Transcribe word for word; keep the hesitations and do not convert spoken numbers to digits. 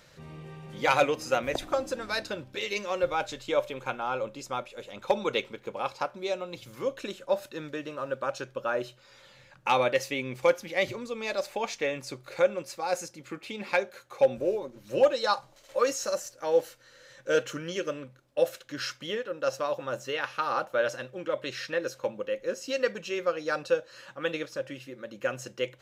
Ja, hallo zusammen, herzlich willkommen zu einem weiteren Building on a Budget hier auf dem Kanal und diesmal habe ich euch ein Combo-Deck mitgebracht. Hatten wir ja noch nicht wirklich oft im Building on a Budget-Bereich, aber deswegen freut es mich eigentlich umso mehr, das vorstellen zu können. Und zwar ist es die Protein Hulk Combo, wurde ja äußerst auf äh, Turnieren oft gespielt und das war auch immer sehr hart, weil das ein unglaublich schnelles Combo-Deck ist. Hier in der Budget-Variante, am Ende gibt es natürlich wie immer die ganze Deck